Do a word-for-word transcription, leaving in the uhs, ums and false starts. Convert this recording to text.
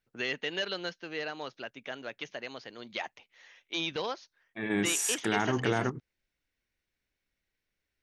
De tenerlo no estuviéramos platicando aquí, estaríamos en un yate. Y dos, de Es es- claro, esas, esas claro.